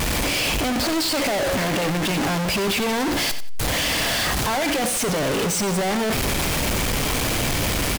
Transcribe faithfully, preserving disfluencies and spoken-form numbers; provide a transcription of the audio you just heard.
And please check out Paradigmerging on Patreon. Our guest today is Suzanne